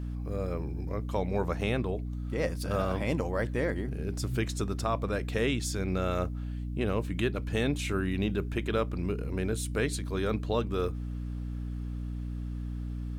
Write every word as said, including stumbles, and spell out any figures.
uh, I'd call it more of a handle. Yeah, it's a um, handle right there. You're... It's affixed to the top of that case, and uh, you know, if you get in a pinch or you need to pick it up and move, I mean, it's basically unplug the